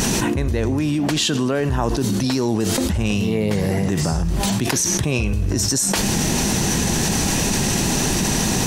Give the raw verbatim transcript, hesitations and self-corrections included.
Hindi, we we should learn how to deal with pain. Yes. Diba? Because pain is just